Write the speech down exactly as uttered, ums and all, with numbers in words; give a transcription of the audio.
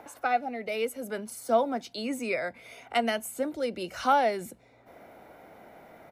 last five hundred days has been so much easier. And that's simply because